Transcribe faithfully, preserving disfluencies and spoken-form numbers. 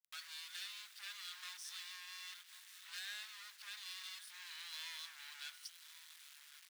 وإليك المصير لا يكلف الله نفسا